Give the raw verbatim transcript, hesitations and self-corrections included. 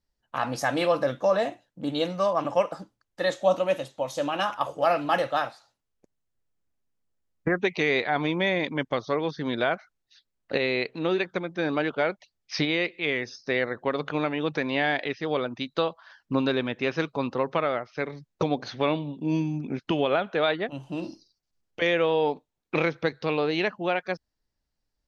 a mis amigos del cole viniendo a lo mejor tres, cuatro veces por semana a jugar al Mario Kart. Fíjate que a mí me, me pasó algo similar, eh, no directamente en el Mario Kart. Sí, este, recuerdo que un amigo tenía ese volantito donde le metías el control para hacer como que si fuera un, un- tu volante, vaya. Ujú. Pero respecto a lo de ir a jugar a casa,